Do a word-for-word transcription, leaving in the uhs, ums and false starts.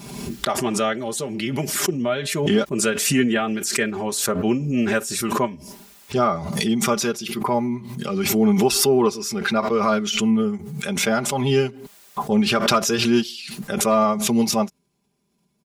darf man sagen, aus der Umgebung von Malchow ja. und seit vielen Jahren mit Scanhouse verbunden. Herzlich willkommen. Ja, ebenfalls herzlich willkommen. Also ich wohne in Wustrow, das ist eine knappe halbe Stunde entfernt von hier. Und ich habe tatsächlich etwa fünfundzwanzig